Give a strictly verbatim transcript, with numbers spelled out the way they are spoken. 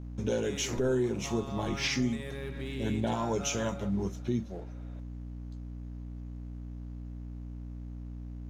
that experience with my sheep, and now it's happened with people.